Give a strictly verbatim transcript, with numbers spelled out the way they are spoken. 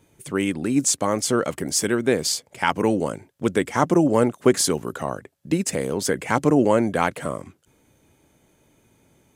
Three lead sponsor of Consider This, Capital One, with the Capital One Quicksilver Card. Details at Capital One dot com.